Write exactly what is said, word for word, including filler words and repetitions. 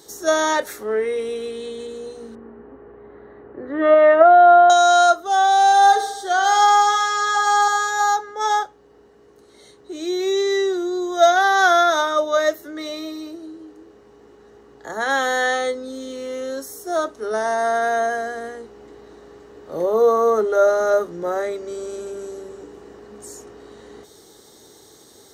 set free. Jehovah Shammah, you are with me, and you supply all of my needs.